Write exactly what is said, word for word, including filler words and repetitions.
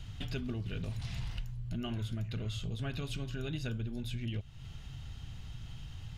Smite blu credo. E non lo smite rosso. Lo smite rosso contro l'Italia sarebbe tipo un suicidio.